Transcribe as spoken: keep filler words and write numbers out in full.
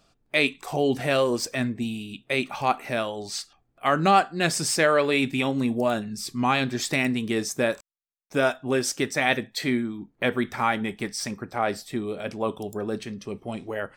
eight cold hells and the eight hot hells are not necessarily the only ones. My understanding is that that list gets added to every time it gets syncretized to a local religion to a point where